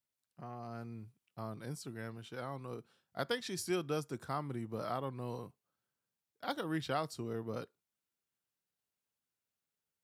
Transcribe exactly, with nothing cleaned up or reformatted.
on on Instagram and shit. I don't know. I think she still does the comedy, but I don't know. I could reach out to her, but